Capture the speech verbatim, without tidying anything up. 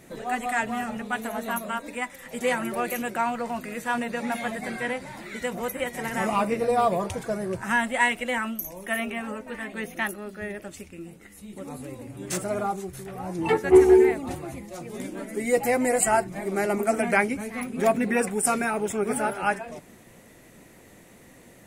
कल काल में हमने बड़ा समाचार प्राप्त किया, इसलिए हमने बोल के अपने गाँव लोगों के सामने भी अपना प्रदर्शन करे, जिससे बहुत ही अच्छा लग रहा है। आगे के लिए आप और कुछ करेंगे? हाँ जी, आगे के लिए हम करेंगे और कुछ कोई सिखान को तब सीखेंगे। अच्छा लग रहा है। तो ये थे मेरे साथ महिला मंगल दल डांगी जो अपनी वेशभूषा में आभूषणों के साथ आज